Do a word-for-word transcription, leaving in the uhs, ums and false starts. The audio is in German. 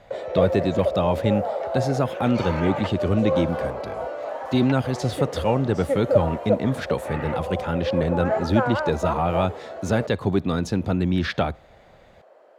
deutet jedoch darauf hin, dass es auch andere mögliche Gründe geben könnte. Demnach ist das Vertrauen der Bevölkerung in Impfstoffe in den afrikanischen Ländern südlich der Sahara seit der Covid neunzehn Pandemie stark